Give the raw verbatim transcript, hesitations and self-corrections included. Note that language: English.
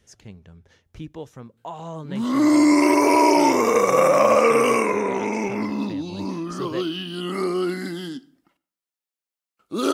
kingdom. People from all nations family, so that